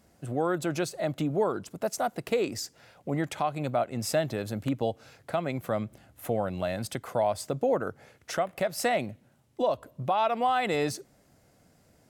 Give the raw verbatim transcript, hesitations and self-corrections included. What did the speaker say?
Words are just empty words, but that's not the case when you're talking about incentives and people coming from foreign lands to cross the border. Trump kept saying, look, bottom line is